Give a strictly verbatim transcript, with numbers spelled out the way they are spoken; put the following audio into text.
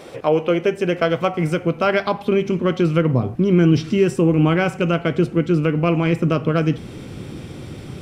Autoritățile care fac executare, absolut niciun proces verbal. Nimeni nu știe să urmărească dacă acest proces verbal mai este datorat de